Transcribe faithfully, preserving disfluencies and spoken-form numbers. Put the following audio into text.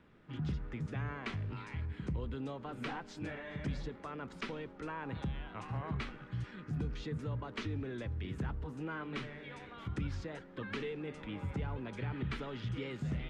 Bić tych zdań, od nowa zacznę. Piszę pana w swoje plany. Aha. Znów się zobaczymy, lepiej zapoznamy. Wpiszę, to brymy, pizdział, nagramy coś, wierzę.